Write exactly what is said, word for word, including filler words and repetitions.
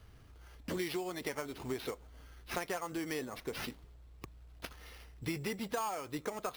Tous les jours, on est capable de trouver ça. cent quarante-deux mille dans ce cas-ci. Des débiteurs, des comptes à